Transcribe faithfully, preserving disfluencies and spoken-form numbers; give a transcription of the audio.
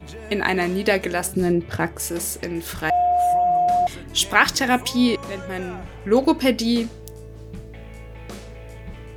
in einer niedergelassenen Praxis in Freiburg. Sprachtherapie nennt man Logopädie.